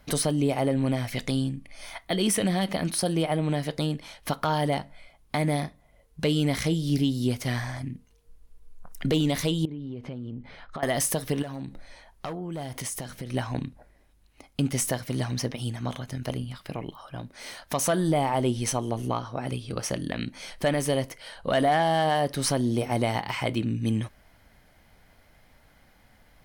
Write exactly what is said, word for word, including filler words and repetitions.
تصلي على المنافقين؟ أليس نهاك أن تصلي على المنافقين؟ فقال أنا بين خيريتان بين خيريتين قال أستغفر لهم أو لا تستغفر لهم، إن تستغفر لهم سبعين مرة فلن يغفر الله لهم. فصلى عليه صلى الله عليه وسلم فنزلت ولا تصلي على أحد منهم